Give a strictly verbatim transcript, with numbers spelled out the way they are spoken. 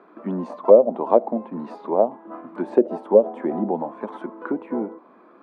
une histoire, on te raconte une histoire. De cette histoire, tu es libre d'en faire ce que tu veux.